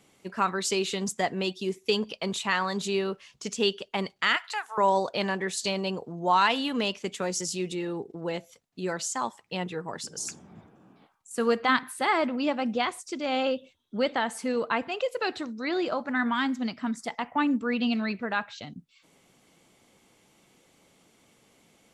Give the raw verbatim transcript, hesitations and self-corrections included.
conversations that make you think and challenge you to take an active role in understanding why you make the choices you do with yourself and your horses. So with that said, we have a guest today with us who I think is about to really open our minds when it comes to equine breeding and reproduction.